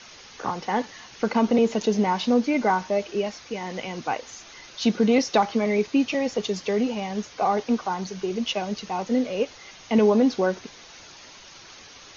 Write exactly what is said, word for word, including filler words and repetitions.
content for companies such as National Geographic, E S P N, and Vice. She produced documentary features such as Dirty Hands, The Art and Crimes of David Cho in two thousand eight, and A Woman's Work